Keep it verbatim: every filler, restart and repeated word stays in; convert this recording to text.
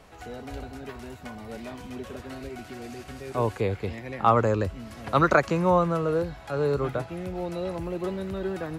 Okay okay അവിടെ അല്ലേ നമ്മൾ ട്രക്കിങ് പോകുന്നുള്ളത് അത് റൂട്ടാ? ട്രക്കിങ് പോകുന്നത് നമ്മൾ ഇവിടെ നിന്നൊരു